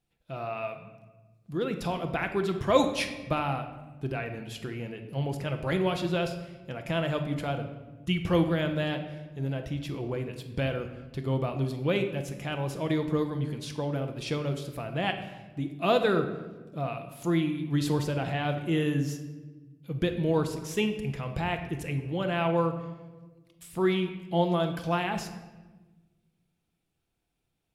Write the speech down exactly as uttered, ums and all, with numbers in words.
uh, really taught a backwards approach by the diet industry, and it almost kind of brainwashes us, and I kind of help you try to deprogram that, and then I teach you a way that's better to go about losing weight. That's the Catalyst audio program. You can scroll down to the show notes to find that. The other uh, free resource that I have is a bit more succinct and compact. It's a one-hour free online class